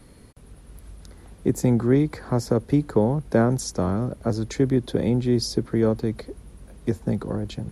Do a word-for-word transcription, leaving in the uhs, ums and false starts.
It's in Greek "hasapiko" dance style, as a tribute to Angie's Cypriotic ethnic origin.